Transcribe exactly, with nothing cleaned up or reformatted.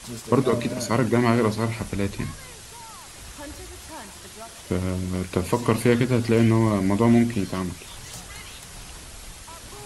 برضه اكيد اسعار الجامعة غير اسعار الحفلات يعني. فانت تفكر فيها كده هتلاقي ان هو الموضوع ممكن يتعمل.